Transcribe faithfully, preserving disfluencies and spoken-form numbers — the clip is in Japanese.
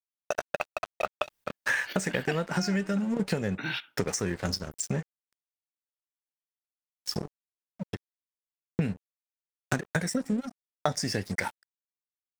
世界で始めたのも去年とかそういう感じなんですね。そう。うん。あれ、あれ、さっきは、あ、つい最近か。